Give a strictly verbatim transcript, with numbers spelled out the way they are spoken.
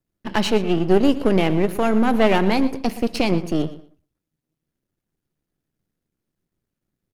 Għax irridu li jkun hemm riforma verament effiċjenti.